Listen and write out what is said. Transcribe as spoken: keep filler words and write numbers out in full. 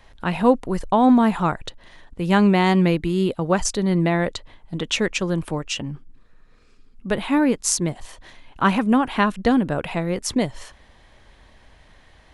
I hope with all my heart the young man may be a Weston in merit and a Churchill in fortune. But Harriet Smith, I have not half done about Harriet Smith.